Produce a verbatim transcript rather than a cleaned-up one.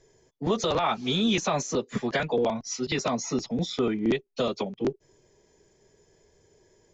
乌泽那名义上是蒲甘国王，实际上是从属于的总督。